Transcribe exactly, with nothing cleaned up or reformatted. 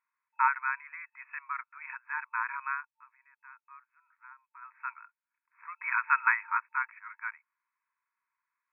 आडवाणीले December दुई हजार बाह्रमा अभिनेता अर्जुन रामपालसँग श्रुति हासनलाई हस्ताक्षर गरे।